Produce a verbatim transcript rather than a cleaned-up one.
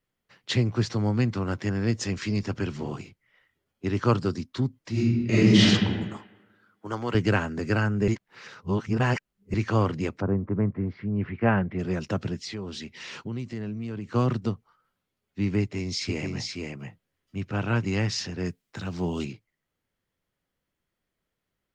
C'è in questo momento una tenerezza infinita per voi, il ricordo di tutti e di ciascuno. Un amore grande, grande o ricordi apparentemente insignificanti, in realtà preziosi, uniti nel mio ricordo, vivete insieme, insieme. Mi parrà di essere tra voi.